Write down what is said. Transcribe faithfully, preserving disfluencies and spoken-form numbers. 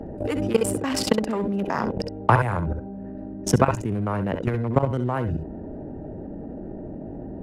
Video Sebastian told me about. I am. Sebastian and I met during a rather lively